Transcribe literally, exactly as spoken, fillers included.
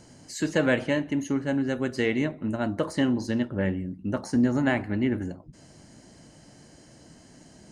Sut aberkan timsulta n uẓawan azzayri dɣa ddeqs n yilmeẓyen iqbayliyen, ddeqs-nniḍen ɛeggben i lebda.